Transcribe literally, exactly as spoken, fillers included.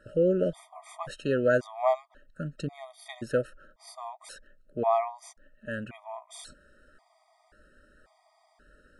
whole of first year was one continuous series of songs, quarrels, and revolts.